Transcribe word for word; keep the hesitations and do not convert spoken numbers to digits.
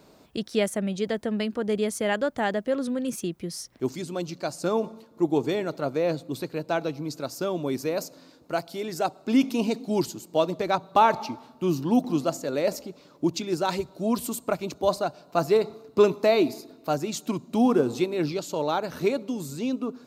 e que essa medida também poderia ser adotada pelos municípios. Eu fiz uma indicação para o governo, através do secretário da administração, Moisés, para que eles apliquem recursos, podem pegar parte dos lucros da Celesc, utilizar recursos para que a gente possa fazer plantéis, fazer estruturas de energia solar, reduzindo